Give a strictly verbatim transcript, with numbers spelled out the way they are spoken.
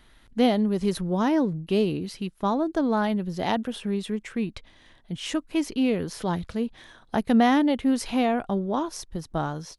Then, with his wild gaze, he followed the line of his adversary's retreat, and shook his ears slightly, like a man at whose hair a wasp has buzzed.